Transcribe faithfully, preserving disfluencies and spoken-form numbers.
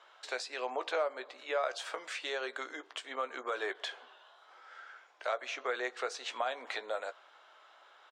dass ihre Mutter mit ihr als Fünfjährige übt, wie man überlebt. Da habe ich überlegt, was ich meinen Kindern